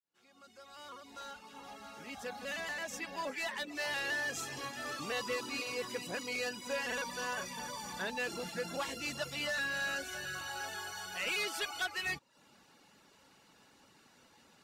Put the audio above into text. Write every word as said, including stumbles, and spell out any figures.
ريت الناس يبغوا كاع الناس ماذا بيك فهم يا الفهمة انا قلت لك وحدي دقياس عيش بقدرك